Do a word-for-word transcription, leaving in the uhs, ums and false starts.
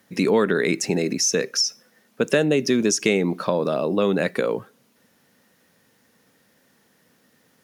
The Order eighteen eighty-six. But then they do this game called uh, Lone Echo.